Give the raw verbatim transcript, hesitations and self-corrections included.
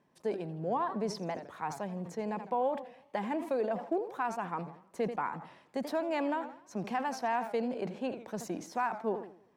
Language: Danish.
en mor, hvis mand presser hende til en abort, da han føler, at hun presser ham til et barn. Det er tunge emner, som kan være svære at finde et helt præcist svar på.